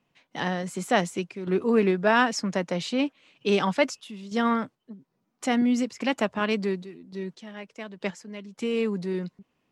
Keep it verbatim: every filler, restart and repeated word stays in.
Heu, c'est ça, c'est que le haut et le bas sont attachés et en fait, tu viens t'amuser parce que là, tu as parlé de de de caractère, de personnalité ou de